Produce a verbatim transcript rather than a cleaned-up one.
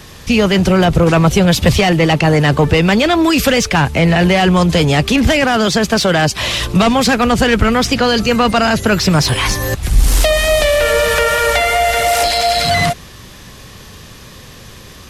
Dentro de la programación especial de la cadena COPE. Mañana muy fresca en la aldea almonteña, quince grados a estas horas. Vamos a conocer el pronóstico del tiempo para las próximas horas.